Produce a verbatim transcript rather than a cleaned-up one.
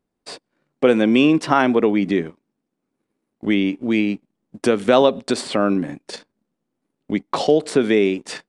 But in the meantime, what do we do? We, we develop discernment. We cultivate